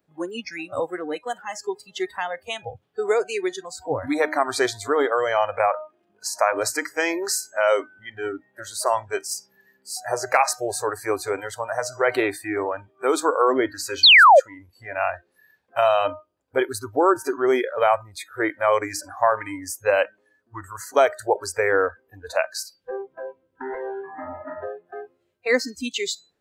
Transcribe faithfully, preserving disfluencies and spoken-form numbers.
When You Dream over to Lakeland High School teacher Tyler Campbell, who wrote the original score. We had conversations really early on about stylistic things. Uh, you know, there's a song that's has a gospel sort of feel to it, and there's one that has a reggae feel, and those were early decisions between he and I. Um, but it was the words that really allowed me to create melodies and harmonies that would reflect what was there in the text. Harrison teachers